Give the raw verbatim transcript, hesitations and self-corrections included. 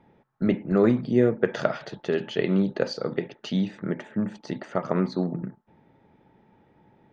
Mit Neugier betrachtete Jenny das Objektiv mit fünfzigfachem Zoom.